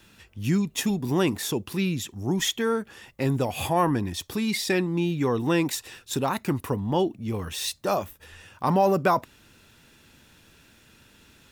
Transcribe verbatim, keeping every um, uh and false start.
YouTube links. So please, Rooster and the Harmonist, please send me your links so that I can promote your stuff. I'm all about